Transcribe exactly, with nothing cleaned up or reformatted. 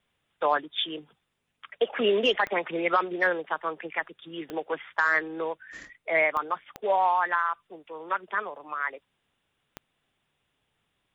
cattolici. E quindi infatti anche le mie bambine hanno iniziato anche il catechismo quest'anno, eh, vanno a scuola, appunto una vita normale.